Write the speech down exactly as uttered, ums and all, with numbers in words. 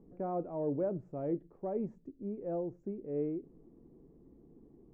Check out our website, Christ E L C A